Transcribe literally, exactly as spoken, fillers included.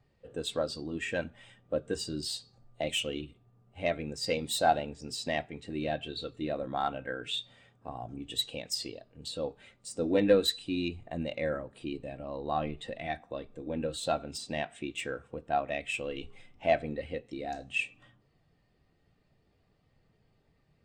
at this resolution, but this is actually having the same settings and snapping to the edges of the other monitors. Um, you just can't see it. And so it's the Windows key and the arrow key that'll allow you to act like the Windows seven snap feature without actually having to hit the edge.